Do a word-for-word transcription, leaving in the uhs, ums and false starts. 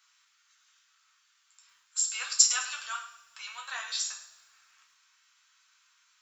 сбер в тебя влюблен ты ему нравишься